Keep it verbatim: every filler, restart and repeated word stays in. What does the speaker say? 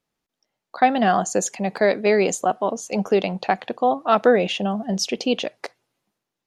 Crime analysis can occur at various levels, including tactical, operational, and strategic.